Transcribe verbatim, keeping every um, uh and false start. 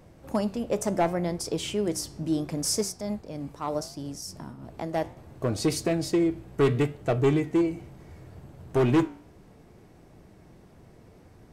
Pointing, it's a governance issue. It's being consistent in policies, uh, and that consistency, predictability, polit